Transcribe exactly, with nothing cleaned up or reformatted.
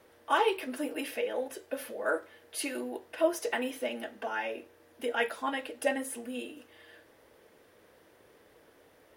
I completely failed before to post anything by the iconic Dennis Lee.